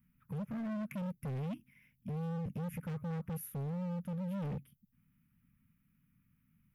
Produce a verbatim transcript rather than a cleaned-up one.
qual o problema que ele tem em, em ficar com uma pessoa todo dia.